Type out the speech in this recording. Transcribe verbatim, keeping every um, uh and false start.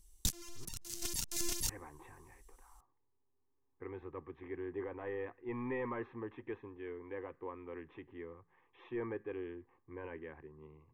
배반치 아니하였도다. 그러면서 덧붙이기를 네가 나의 인내의 말씀을 지켰은즉 내가 또한 너를 지키어 시험의 때를 면하게 하리니